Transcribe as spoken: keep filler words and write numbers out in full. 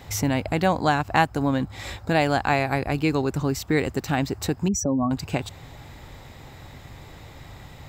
And I, I don't laugh at the woman, but I, I, I giggle with the Holy Spirit at the times it took me so long to catch.